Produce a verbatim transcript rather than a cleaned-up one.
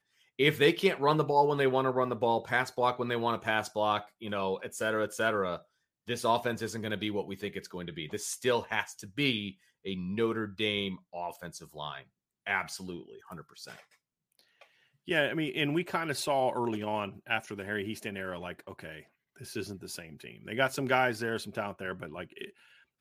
If they can't run the ball when they want to run the ball, pass block when they want to pass block, you know, et cetera, et cetera, this offense isn't going to be what we think it's going to be. This still has to be a Notre Dame offensive line. Absolutely, one hundred percent. Yeah, I mean, and we kind of saw early on after the Harry Hiestand era, like, okay, this isn't the same team. They got some guys there, some talent there, but like it,